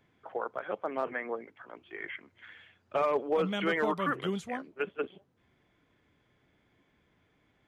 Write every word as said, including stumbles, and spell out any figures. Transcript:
Corp, I hope I'm not mangling the pronunciation, uh, was a doing a recruitment scan. This is